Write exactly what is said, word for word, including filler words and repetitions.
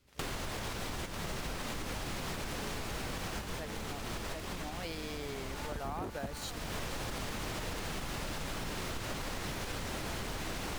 Exactement, et voilà, bah, si